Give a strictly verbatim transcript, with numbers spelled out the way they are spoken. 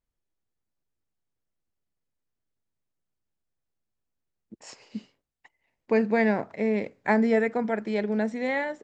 Sí. Pues bueno, eh, Andy, ya te compartí algunas ideas